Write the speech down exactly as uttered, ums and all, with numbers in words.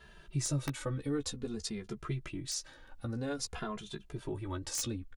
He suffered from irritability of the prepuce, and the nurse powdered it before he went to sleep.